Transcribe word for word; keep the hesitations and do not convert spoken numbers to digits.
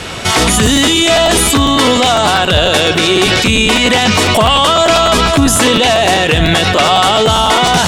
Suriye suları bektiren Qarab kuzlarim tala